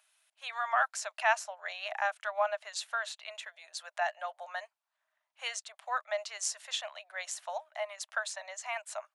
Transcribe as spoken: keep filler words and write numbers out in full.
He remarks of Castlereagh after one of his first interviews with that nobleman. His deportment is sufficiently graceful, and his person is handsome.